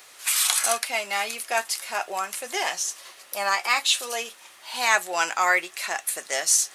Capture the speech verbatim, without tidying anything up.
Okay, now you've got to cut one for this. And I actually have one already cut for this.